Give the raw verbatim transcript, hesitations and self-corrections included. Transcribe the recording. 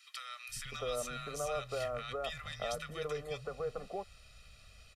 соревноваться за первое место в этом конкурсе.